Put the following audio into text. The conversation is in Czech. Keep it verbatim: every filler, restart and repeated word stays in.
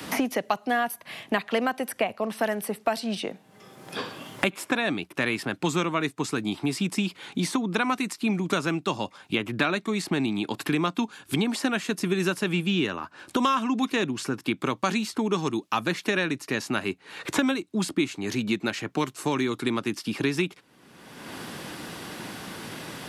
dva tisíce patnáct na klimatické konferenci v Paříži. Extrémy, které jsme pozorovali v posledních měsících, jsou dramatickým důkazem toho, jak daleko jsme nyní od klimatu, v němž se naše civilizace vyvíjela. To má hluboké důsledky pro Pařížskou dohodu a veškeré lidské snahy. Chceme-li úspěšně řídit naše portfolio klimatických rizik,